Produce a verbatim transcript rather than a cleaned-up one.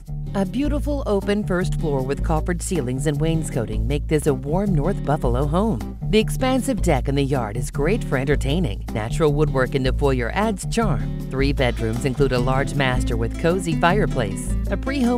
A beautiful open first floor with coppered ceilings and wainscoting make this a warm North Buffalo home. The expansive deck in the yard is great for entertaining. Natural woodwork in the foyer adds charm. Three bedrooms include a large master with cozy fireplace. A pre-home